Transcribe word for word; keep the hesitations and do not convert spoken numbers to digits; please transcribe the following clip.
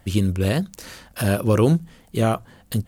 begin bij. Uh, waarom? Ja, een